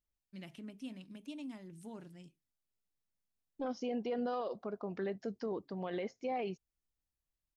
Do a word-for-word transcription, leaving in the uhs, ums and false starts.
Mira, es que me tienen, me tienen al borde. No, sí entiendo por completo tu, tu molestia y